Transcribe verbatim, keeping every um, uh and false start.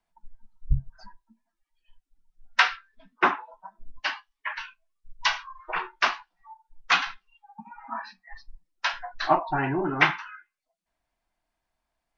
Optag nu eller hvad?